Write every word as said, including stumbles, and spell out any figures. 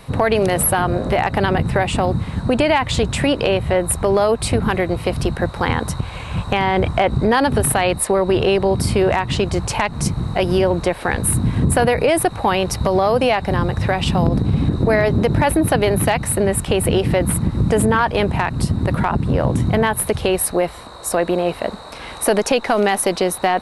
Reporting this, um, the economic threshold, we did actually treat aphids below two hundred fifty per plant. And at none of the sites were we able to actually detect a yield difference. So there is a point below the economic threshold where the presence of insects, in this case aphids, does not impact the crop yield. And that's the case with soybean aphid. So the take-home message is that